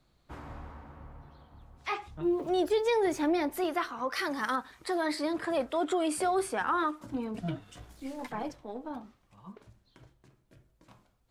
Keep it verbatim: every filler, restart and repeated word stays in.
哎，你你去镜子前面自己再好好看看啊！这段时间可得多注意休息啊！哎呀，别我白头发了啊！